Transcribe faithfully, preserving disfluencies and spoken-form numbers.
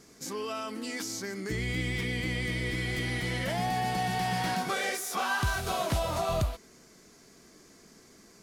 Славні сини.